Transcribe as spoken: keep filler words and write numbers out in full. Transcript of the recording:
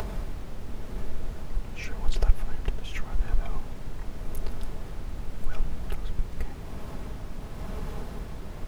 Not sure what's left for him to destroy there, though. Well, those okay.